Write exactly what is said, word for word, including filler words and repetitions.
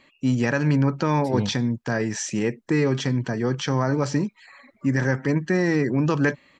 y ya era el minuto Sí, ochenta y siete, ochenta y ocho, algo así, y de repente un doblete.